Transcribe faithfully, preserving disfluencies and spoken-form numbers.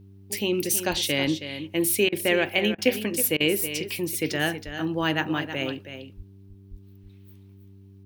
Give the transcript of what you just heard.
team discussion and see if there are any differences to consider and why that might be.